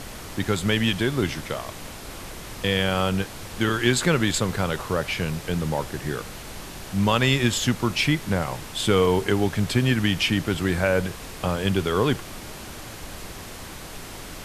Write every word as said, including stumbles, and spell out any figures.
because maybe you did lose your job. And there is going to be some kind of correction in the market here. Money is super cheap now, so it will continue to be cheap as we head uh, into the early